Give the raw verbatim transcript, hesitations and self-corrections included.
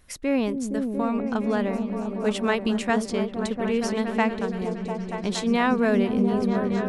experience the form of letter which might be trusted to produce an effect on him, and she now wrote it in these words.